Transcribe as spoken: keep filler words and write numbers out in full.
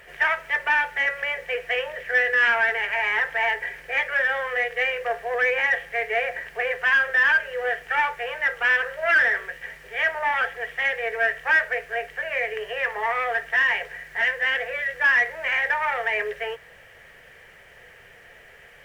Talked about them minty things for an hour and a half, and it was only day before yesterday we found out he was talking about worms. Jim Lawson said it was perfectly clear to him all the time, and that his garden had all them things.